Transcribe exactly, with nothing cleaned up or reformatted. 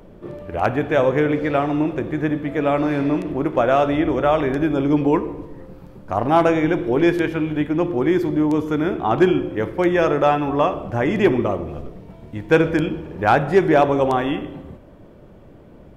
രാജ്യത്തെ അവഹേളിക്കലാണെന്നും തെറ്റിദ്ധരിപ്പിക്കലാണ് എന്നും ഒരു പരാതിയിൽ ഒരാൾ എഴുതി നൽകുമ്പോൾ കർണാടകയിലെ പോലീസ് സ്റ്റേഷനിലിരിക്കുന്ന പോലീസ് ഉദ്യോഗസ്ഥന് അതിൽ എഫ് ഐ ആർ ഇടാനുള്ള ധൈര്യമുണ്ടാകുന്നത് ഇത്തരത്തിൽ രാജ്യവ്യാപകമായി